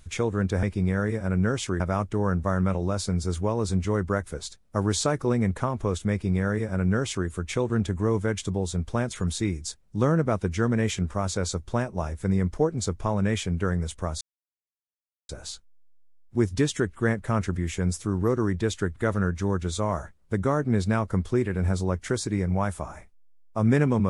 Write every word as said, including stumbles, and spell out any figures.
children to hiking area and a nursery have outdoor environmental lessons as well as enjoy breakfast, a recycling and compost making area and a nursery for children to grow vegetables and plants from seeds, learn about the germination process of plant life and the importance of pollination during this process. With district grant contributions through Rotary District Governor George Azar, the garden is now completed and has electricity and Wi-Fi. A minimum of